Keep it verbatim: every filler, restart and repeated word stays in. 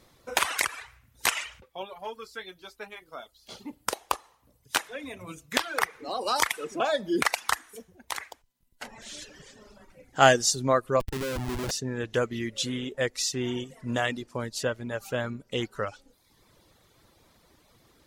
Hold, hold the singing, just the hand claps. The singing was good. I like the singing. Hi, this is Mark Ruffalo, and you're listening to W G X C ninety point seven F M, Acra.